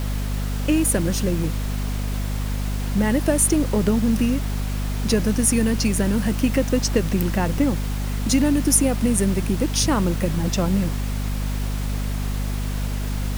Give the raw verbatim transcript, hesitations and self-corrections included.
ਇਹ ਸਮਝ ਲਈਏ ਮੈਨੀਫੈਸਟਿੰਗ ਉਦੋਂ ਹੁੰਦੀ ਹੈ ਜਦੋਂ ਤੁਸੀਂ ਉਹਨਾਂ ਚੀਜ਼ਾਂ ਨੂੰ ਹਕੀਕਤ ਵਿੱਚ ਤਬਦੀਲ ਕਰਦੇ ਹੋ ਜਿਨ੍ਹਾਂ ਨੂੰ ਤੁਸੀਂ ਆਪਣੀ ਜ਼ਿੰਦਗੀ ਵਿੱਚ ਸ਼ਾਮਲ ਕਰਨਾ ਚਾਹੁੰਦੇ ਹੋ।